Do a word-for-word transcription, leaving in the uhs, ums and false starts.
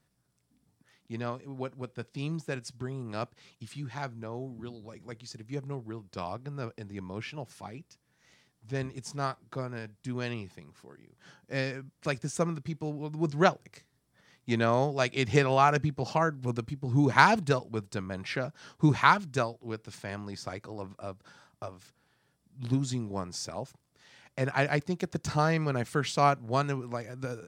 You know, what what the themes that it's bringing up, if you have no real, like like you said, if you have no real dog in the in the emotional fight, then it's not going to do anything for you. Uh, like the, some of the people with, with Relic, you know, like it hit a lot of people hard with the people who have dealt with dementia, who have dealt with the family cycle of of, of losing oneself. And I, I think at the time when I first saw it, one, it was like the